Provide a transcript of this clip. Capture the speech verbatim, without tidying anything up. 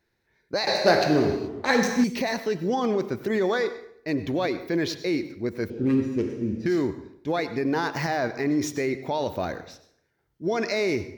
That's section. Ice T Catholic won with the three oh eight, and Dwight finished eighth with the three sixty-two. Dwight did not have any state qualifiers. one A,